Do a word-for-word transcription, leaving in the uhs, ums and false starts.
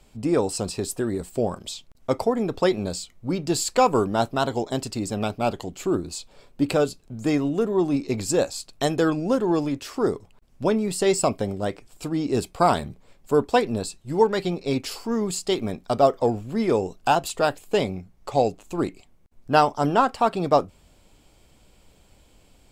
deal since his theory of forms. According to Platonists, we discover mathematical entities and mathematical truths because they literally exist, and they're literally true. When you say something like three is prime, for a Platonist, you are making a true statement about a real, abstract thing called three. Now, I'm not talking about